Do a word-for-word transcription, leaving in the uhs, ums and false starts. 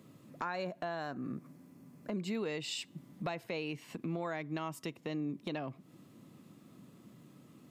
I um, am Jewish by faith, more agnostic than, you know,